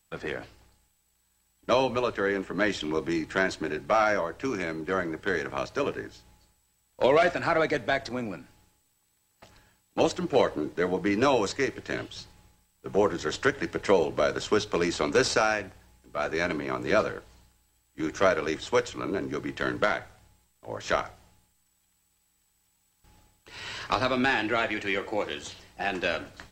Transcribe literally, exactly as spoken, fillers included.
Of here. No military information will be transmitted by or to him during the period of hostilities. All right, then how do I get back to England? Most important, there will be no escape attempts. The borders are strictly patrolled by the Swiss police on this side and by the enemy on the other. You try to leave Switzerland and you'll be turned back or shot. I'll have a man drive you to your quarters. And uh,